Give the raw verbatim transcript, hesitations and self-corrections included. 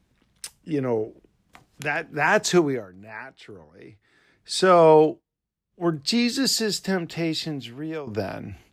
you know, that that's who we are naturally. So were Jesus's temptations real then?